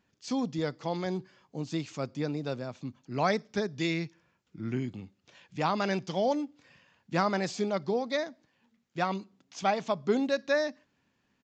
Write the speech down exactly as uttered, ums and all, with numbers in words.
zu dir kommen und sich vor dir niederwerfen. Leute, die lügen. Wir haben einen Thron, wir haben eine Synagoge, wir haben zwei Verbündete,